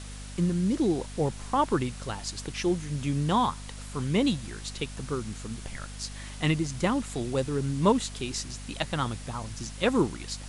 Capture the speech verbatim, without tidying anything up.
In the middle or propertied classes, the children do not, for many years, take the burden from the parents, and it is doubtful whether in most cases the economic balance is ever reestablished.